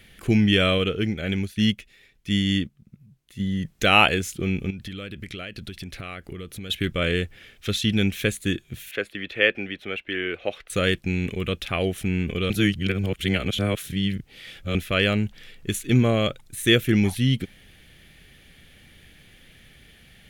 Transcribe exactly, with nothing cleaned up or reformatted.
Cumbia oder irgendeine Musik, die, die da ist und, und die Leute begleitet durch den Tag. Oder zum Beispiel bei verschiedenen Festi- Festivitäten, wie zum Beispiel Hochzeiten oder Taufen oder so wie Feiern, ist immer sehr viel Musik.